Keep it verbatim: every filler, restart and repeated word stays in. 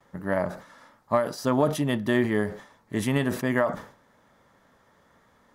graph. All right, so what you need to do here is you need to figure out